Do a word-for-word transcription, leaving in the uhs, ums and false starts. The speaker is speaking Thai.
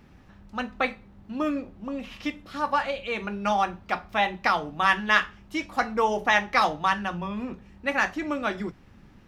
มันไปมึงมึงคิดภาพว่าไอเอมันนอนกับแฟนเก่ามันน่ะที่คอนโดแฟนเก่ามันน่ะมึงในขณะที่มึงอ่ะอยู่